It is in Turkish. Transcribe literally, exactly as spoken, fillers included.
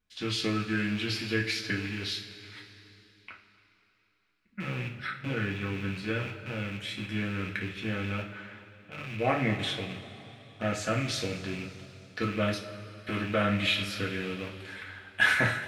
Just doing just dexterious. Öyle olunca bir şey diyemiyorum peki hala. Var mı bir sorun? Ha sen mi sordun? Dur ben, dur ben bir şey soruyorum.